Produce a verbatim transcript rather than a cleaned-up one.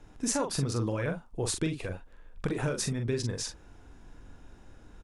This helps him as a lawyer or speaker, but it hurts him in business.